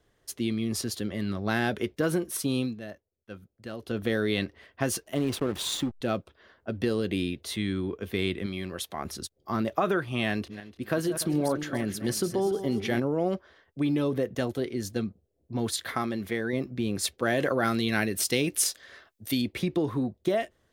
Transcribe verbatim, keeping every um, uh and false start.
the immune system in the lab. It doesn't seem that the Delta variant has any sort of souped up ability to evade immune responses. On the other hand, because it's more transmissible in general, we know that Delta is the most common variant being spread around the United States. The people who get